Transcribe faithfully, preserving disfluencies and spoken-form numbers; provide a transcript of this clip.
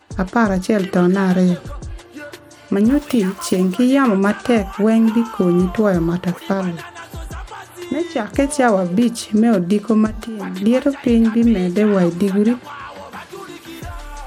Apar achiel taon ariyo. Manyo tich chieng' kiyamo matek weng' dhi konyi tuoyo matafali. Ne chake chawa bich me odiko matin liero piny bi mede wai digri.